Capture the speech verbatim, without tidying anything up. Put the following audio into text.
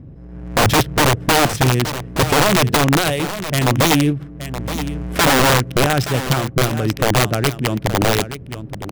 Or just put a post is, if you want to donate and give for our cash account number, you can go directly onto the web.